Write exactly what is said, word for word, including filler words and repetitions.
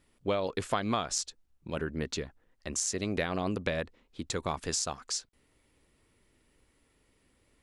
"Well, if I must," muttered Mitya, and sitting down on the bed, he took off his socks.